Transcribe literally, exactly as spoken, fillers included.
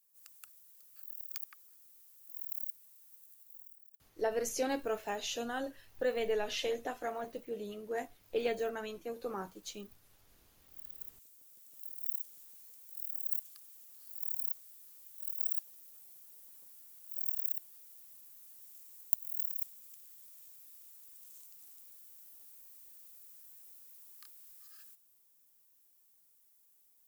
La versione Professional prevede la scelta fra molte più lingue e gli aggiornamenti automatici.